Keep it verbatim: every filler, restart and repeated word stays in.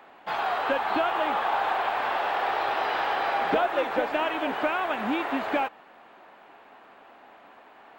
that Dudley, Dudley just not even fouling. He just got